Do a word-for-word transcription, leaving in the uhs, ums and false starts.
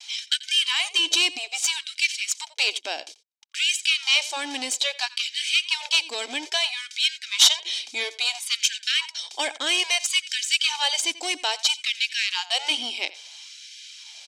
अपनी राय दीजिए बीबीसी उर्दू के फेसबुक पेज पर। ग्रीस के नए फॉरेन मिनिस्टर का कहना है कि उनकी गवर्नमेंट का European commission, European central bank और आईएमएफ से कर्जे के हवाले से कोई बातचीत करने का इरादा नहीं है।